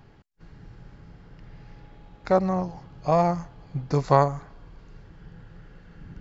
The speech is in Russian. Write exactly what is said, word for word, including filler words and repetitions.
канал а два